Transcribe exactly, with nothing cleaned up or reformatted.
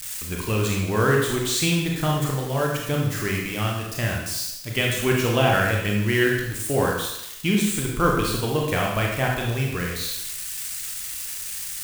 The closing words, which seemed to come from a large gum tree beyond the tents, against which a ladder had been reared to the forts, used for the purpose of a lookout by Captain Leebrace.